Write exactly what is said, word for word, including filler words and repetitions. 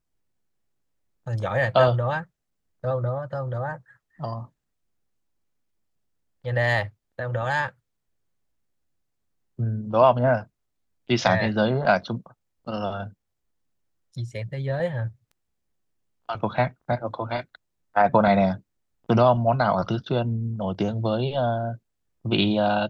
Thôi giỏi rồi, tới ông Ờ. đó. Tới ông đó, tới ông đó. Ờ. Nhanh nè, tới ông đó đó. Ừ, đố ông nhá. Di sản thế Ok, giới ở Trung ờ, chia sẻ thế giới hả? ở câu khác, khác ở câu khác. À câu này nè. Từ đó ông món nào ở Tứ Xuyên nổi tiếng với ờ, vị ờ,